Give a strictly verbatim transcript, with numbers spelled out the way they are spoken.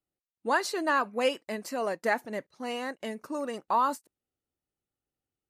One should not wait until a definite plan, including all